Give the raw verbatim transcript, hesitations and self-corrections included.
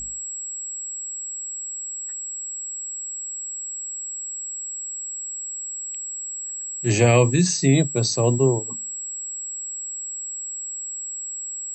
Já ouvi sim, o pessoal do.